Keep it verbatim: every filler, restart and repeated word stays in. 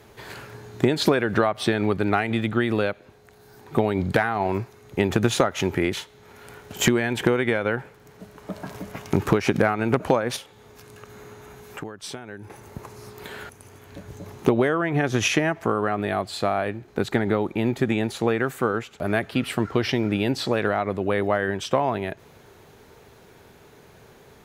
The insulator drops in with a ninety degree lip going down into the suction piece. The two ends go together and push it down into place to where it's centered. The wear ring has a chamfer around the outside that's going to go into the insulator first, and that keeps from pushing the insulator out of the way while you're installing it.